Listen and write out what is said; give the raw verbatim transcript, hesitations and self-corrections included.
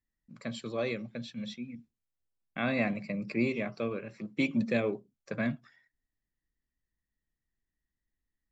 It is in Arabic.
ما كانش صغير، ما كانش ماشي. اه يعني كان كبير، يعتبر في البيك بتاعه، تمام.